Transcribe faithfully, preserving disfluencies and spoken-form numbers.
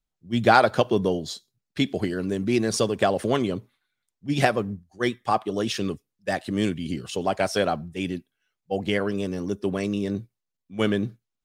we got a couple of those people here. And then being in Southern California, we have a great population of that community here. So like I said, I've dated Bulgarian and Lithuanian women.